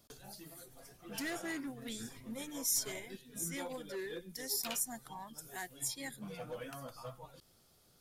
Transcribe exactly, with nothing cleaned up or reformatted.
deux rue Louis Ménessier, zéro deux, deux cent cinquante à Thiernu